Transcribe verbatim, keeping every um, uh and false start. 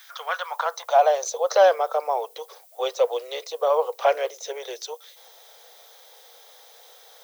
Global Democratic Alliance o tla ema ka maoto ho etsa bonnete ba hore phano ya ditshebeletso